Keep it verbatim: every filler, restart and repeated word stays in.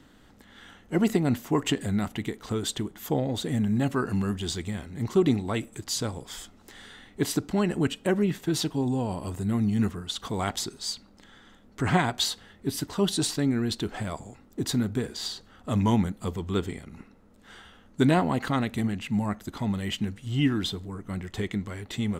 Everything unfortunate enough to get close to it falls and never emerges again, including light itself. It's the point at which every physical law of the known universe collapses. Perhaps it's the closest thing there is to hell. It's an abyss, a moment of oblivion. The now iconic image marked the culmination of years of work undertaken by a team of